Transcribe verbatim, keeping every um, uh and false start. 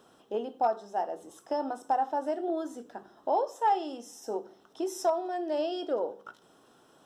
Ele pode usar as escamas para fazer música. Ouça isso! Que som maneiro!